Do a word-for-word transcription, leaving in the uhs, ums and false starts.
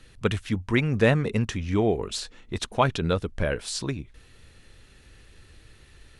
But if you bring them into yours, it's quite another pair of sleeves.